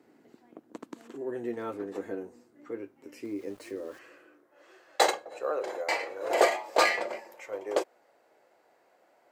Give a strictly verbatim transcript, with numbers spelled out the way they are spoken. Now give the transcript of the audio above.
what we're going to do now is we're going to go ahead and put it, the tea into our jar that we got. You know, try and do it.